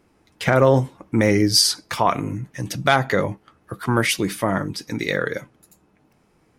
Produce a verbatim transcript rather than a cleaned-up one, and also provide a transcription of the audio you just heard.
Cattle, maize, cotton, and tobacco are commercially farmed in the area.